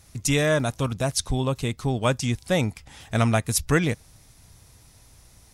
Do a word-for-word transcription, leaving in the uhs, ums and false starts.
idea, and I thought, that's cool. Okay, cool. What do you think? And I'm like, it's brilliant.